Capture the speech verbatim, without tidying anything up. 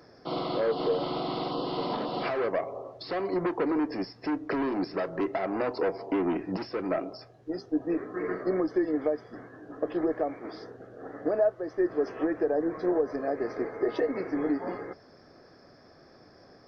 However, some Igbo communities still claims that they are not of Iri descendants. Used to be Imo State University, Okigwe campus. When Abia State was created, I knew two was in Abia State. They changed it immediately.